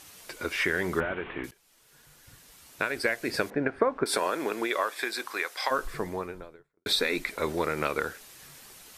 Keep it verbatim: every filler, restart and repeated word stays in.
of sharing gratitude. Not exactly something to focus on when we are physically apart from one another for the sake of one another.